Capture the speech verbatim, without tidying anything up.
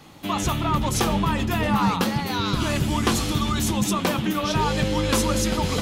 Passa pra você uma ideia. Nem por isso tudo isso só vai piorar. Nem por isso esse núcleo